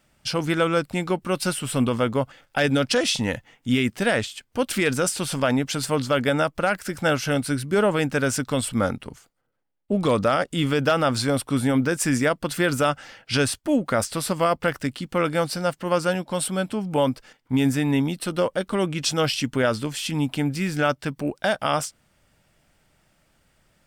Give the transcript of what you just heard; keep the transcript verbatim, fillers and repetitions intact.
wieloletniego procesu sądowego, a jednocześnie jej treść potwierdza stosowanie przez Volkswagena praktyk naruszających zbiorowe interesy konsumentów. Ugoda i wydana w związku z nią decyzja potwierdza, że spółka stosowała praktyki polegające na wprowadzaniu konsumentów w błąd, między innymi co do ekologiczności pojazdów z silnikiem diesla typu E A S